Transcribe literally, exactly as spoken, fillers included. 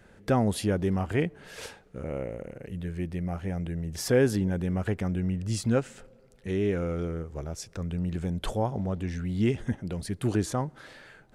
temps aussi à démarrer. Euh, il devait démarrer en deux mille seize, et il n'a démarré qu'en deux mille dix-neuf. Et euh, voilà, c'est en deux mille vingt-trois, au mois de juillet, donc c'est tout récent.